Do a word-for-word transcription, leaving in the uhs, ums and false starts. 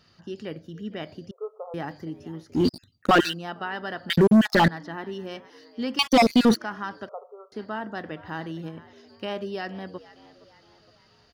एक लड़की भी बैठी थी, यात्री थी उसकी। कॉलिनिया बार बार अपने रूम में जाना चाह रही है, लेकिन चेल्सी उसका हाथ पकड़ के उसे बार बार बैठा रही है, कह रही है आज मैं